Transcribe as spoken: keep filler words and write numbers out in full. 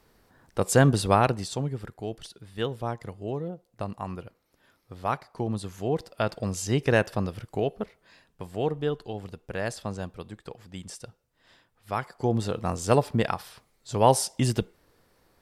Dat zijn bezwaren die sommige verkopers veel vaker horen dan anderen. Vaak komen ze voort uit onzekerheid van de verkoper, bijvoorbeeld over de prijs van zijn producten of diensten. Vaak komen ze er dan zelf mee af, zoals is de